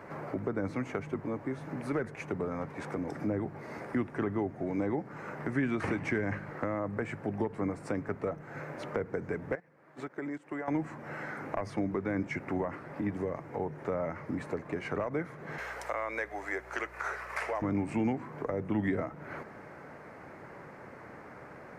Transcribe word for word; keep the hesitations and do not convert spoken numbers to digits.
Убеден съм, че ще напис... Зверски ще бъде натискан от него и от кръга около него. Вижда се, че а, беше подготвена сценката с Пе Пе Де Бе за Калин Стоянов. Аз съм убеден, че това идва от а, мистер Кеш Радев. А, неговия кръг Пламен Узунов, това е другия